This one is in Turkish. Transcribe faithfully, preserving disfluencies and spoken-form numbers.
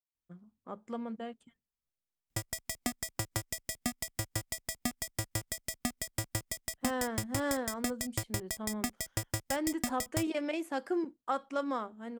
Aha, atlama derken. He he, anladım şimdi, tamam. Ben de tahtayı yemeyi sakın atlama. Hani